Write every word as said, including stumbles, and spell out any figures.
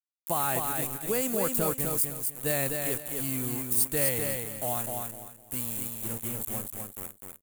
five, five way more way tokens, tokens than if, if you stay, stay on, on the you know, games one.